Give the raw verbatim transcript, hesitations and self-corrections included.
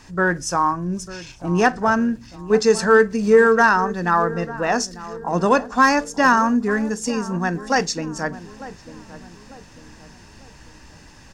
bird songs, and yet one which is heard the year round in our Midwest, although it quiets down during the season when fledglings are